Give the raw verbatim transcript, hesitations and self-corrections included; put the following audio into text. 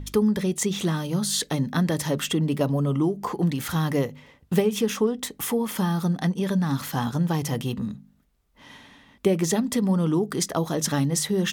Stung dreht sich Laios, ein anderthalbstündiger Monolog, um die Frage, welche Schuld Vorfahren an ihre Nachfahren weitergeben. Der gesamte Monolog ist auch als reines Hörspiel